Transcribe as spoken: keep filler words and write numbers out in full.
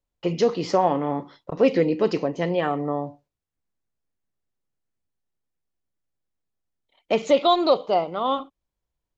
Che giochi sono? Ma poi i tuoi nipoti quanti anni hanno? E secondo te, no?